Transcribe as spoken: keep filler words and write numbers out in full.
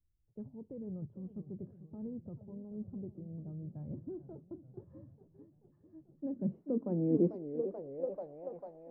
で、ホテルの朝食でコスタリカこんなに食べていいんだみたいな。なんか密かに嬉しい。